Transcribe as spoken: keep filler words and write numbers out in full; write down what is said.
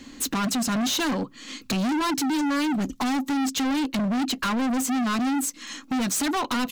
Sponsors on the show. Do you want to be aligned with all things joy and reach our listening audience? We have several options